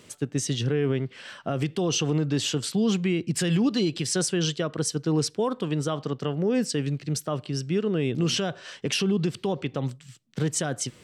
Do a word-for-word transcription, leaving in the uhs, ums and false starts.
тисяч гривень, від того, що вони десь ще в службі. І це люди, які все своє життя присвятили спорту, він завтра травмується, він крім ставки в збірної. Ну ще, якщо люди в топі, там в тридцятці,